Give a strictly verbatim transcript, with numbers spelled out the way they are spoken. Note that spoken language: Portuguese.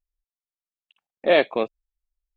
É, com